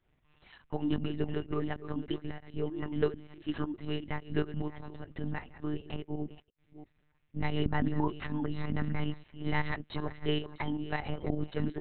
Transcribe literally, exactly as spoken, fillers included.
Cũng như bị dùng lực đối lập công ty là hiệu năng lớn khi không thể đạt được một thỏa thuận thương mại với e u. Ngày ba mươi mốt tháng mười hai năm nay là hạn chót để Anh và e u chấm dứt